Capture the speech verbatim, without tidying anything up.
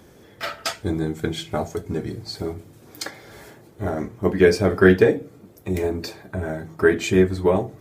and then finishing off with Nivea. So um, hope you guys have a great day, and uh, great shave as well.